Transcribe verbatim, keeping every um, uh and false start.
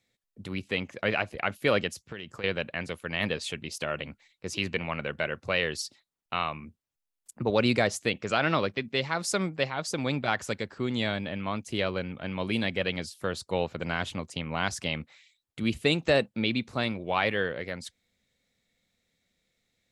do we think, I I, th- I feel like it's pretty clear that Enzo Fernandez should be starting because he's been one of their better players. Um, but what do you guys think? Because I don't know, like they, they have some they have some wing backs like Acuna and, and Montiel and, and Molina getting his first goal for the national team last game. Do we think that maybe playing wider against